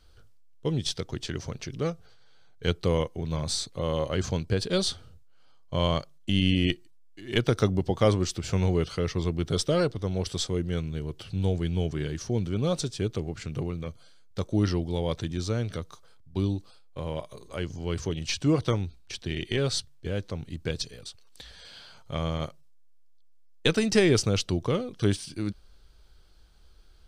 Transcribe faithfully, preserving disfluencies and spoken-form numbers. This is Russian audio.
Помните такой телефончик, да? Это у нас айфон пять эс, и это как бы показывает, что все новое — это хорошо забытое старое, потому что современный вот новый-новый айфон двенадцать — это, в общем, довольно такой же угловатый дизайн, как был в айфоне четыре, четыре эс, пять и пять эс. Это интересная штука, то есть